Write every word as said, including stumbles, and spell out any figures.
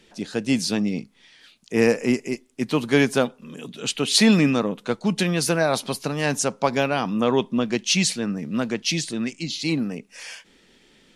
и ходить за ней. И, и, и тут говорится, что сильный народ, как утренняя заря, распространяется по горам. Народ многочисленный, многочисленный и сильный.